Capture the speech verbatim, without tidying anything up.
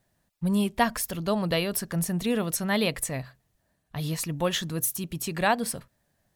Мне и так с трудом удается концентрироваться на лекциях. А если больше двадцати пяти градусов?